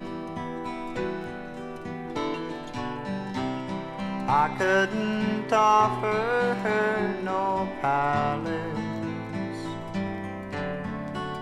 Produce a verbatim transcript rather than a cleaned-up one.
I couldn't offer her no palace,